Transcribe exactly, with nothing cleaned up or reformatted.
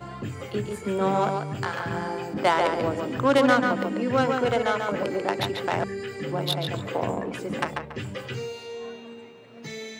it's not uh, that it wasn't good enough, or that you weren't good enough, or that you've actually failed in one shape or form. It's just that